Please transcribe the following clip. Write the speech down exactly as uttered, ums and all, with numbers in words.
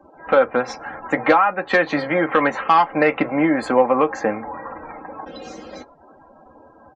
purpose, to guard the church's view from his half-naked muse who overlooks him.